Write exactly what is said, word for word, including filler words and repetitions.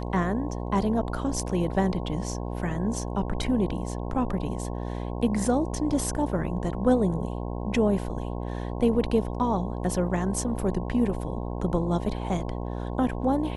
and adding up costly advantages, friends, opportunities, properties, exult in discovering that willingly, joyfully, they would give all as a ransom for the beautiful, the beloved head, not one